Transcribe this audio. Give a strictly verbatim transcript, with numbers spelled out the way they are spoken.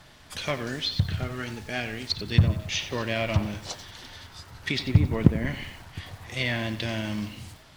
covers covering the battery so they don't short out on the P C B board there. And um,